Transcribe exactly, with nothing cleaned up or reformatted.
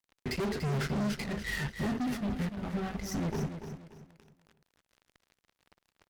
Geschwindigkeit werden von einer Automatisierung